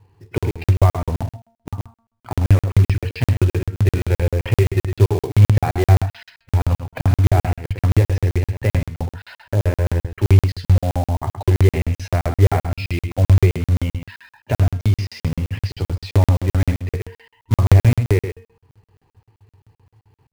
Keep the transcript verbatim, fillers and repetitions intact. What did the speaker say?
dettori che valgono almeno il quindici per cento del, del credito in Italia devono cambiare. Per cambiare serve tempo, eh, turismo, accoglienza, viaggi, convegni, tantissimi, ristorazione ovviamente, ma veramente